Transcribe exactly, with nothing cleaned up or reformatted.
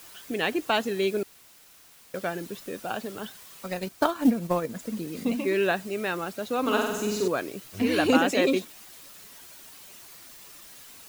minäkin pääsin liikunnan, jokainen pystyy pääsemään. Okei, eli tahdon voimasta kiinni. Kyllä, nimenomaan sitä suomalaista sisua, niin sillä pääsee pit-